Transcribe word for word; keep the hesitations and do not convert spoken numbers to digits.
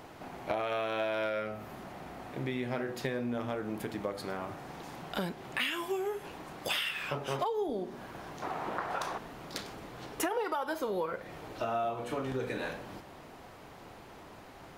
Uh, it'd be one hundred ten, one hundred fifty bucks an hour. An hour? Wow. Oh. Tell me about this award. Uh, which one are you looking at?